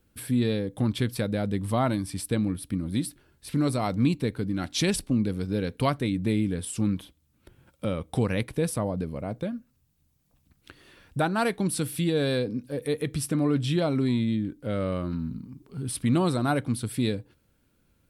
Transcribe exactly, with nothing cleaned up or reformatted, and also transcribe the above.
fie concepția de adecvare în sistemul spinozist. Spinoza admite că din acest punct de vedere toate ideile sunt uh, corecte sau adevărate, dar n-are cum să fie, epistemologia lui uh, Spinoza n-are cum să fie